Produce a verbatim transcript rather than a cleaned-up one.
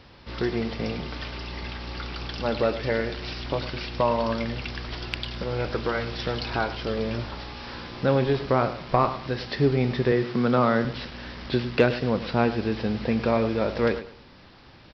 breeding tanks. My blood parrot's supposed to spawn. Then we got the brine shrimp hatchery. Then we just brought bought this tubing today from Menards, just guessing what size it is, and thank God we got it the right